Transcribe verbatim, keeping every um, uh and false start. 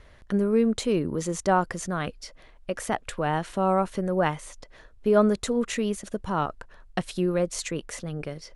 and the room too was as dark as night, except where, far off in the west, beyond the tall trees of the park, a few red streaks lingered.